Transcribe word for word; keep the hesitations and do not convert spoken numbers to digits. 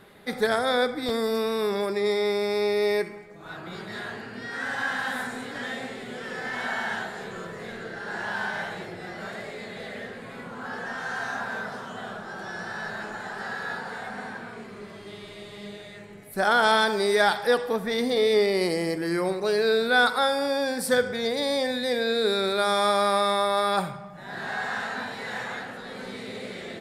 كتاب منير ومن الناس من يجادل في الله بغير علم ولا ثاني عطفه ليضل عن سبيل الله